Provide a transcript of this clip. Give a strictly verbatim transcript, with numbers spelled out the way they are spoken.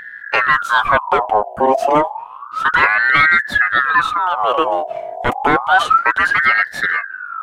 আমি যে ঘরটা বুক করেছিলাম সেটা অলরেডি চুরি হওয়ার সঙ্গে মেলেনি আর তা বেশ হতাশাজনক ছিল।